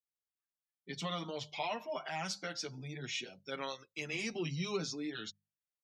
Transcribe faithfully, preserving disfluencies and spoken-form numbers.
It's one of the most powerful aspects of leadership that will enable you as leaders